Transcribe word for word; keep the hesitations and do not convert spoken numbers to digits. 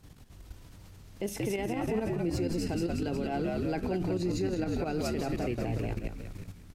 Es crearà una comissió de salut laboral, la composició de la qual serà paritària.